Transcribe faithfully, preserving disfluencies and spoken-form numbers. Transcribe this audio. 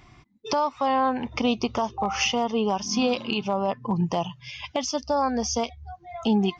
Todos fueron críticas por Jerry Garcia y Robert Hunter, excepto donde se indique.